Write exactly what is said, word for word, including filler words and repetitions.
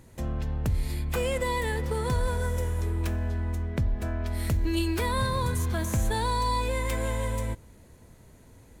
И дорогой, меня он спасает.